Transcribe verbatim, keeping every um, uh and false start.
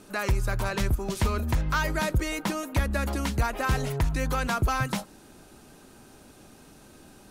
That is a colorful soul. I rap it together to Gatal. They gonna punch.